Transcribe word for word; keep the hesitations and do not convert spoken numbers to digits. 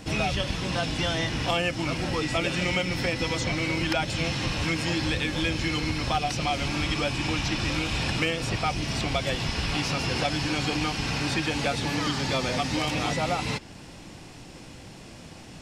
Dirigeant qui n'a dit rien. Rien pour nous. Ça veut dire nous-mêmes nous faisons intervention, nous nous relaxons, nous disons les jeunes nous parlent ensemble avec nous qui doivent dire bon checker nous, mais c'est pas pour dire son bagage essentiel. Ça veut dire dans zone nous ces jeunes garçons nous besoin de travail. Ça là.